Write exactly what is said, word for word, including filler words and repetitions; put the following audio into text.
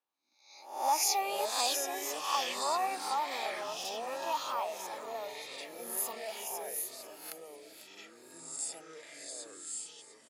Luxury prices are more vulnerable to market highs and lows in some cases.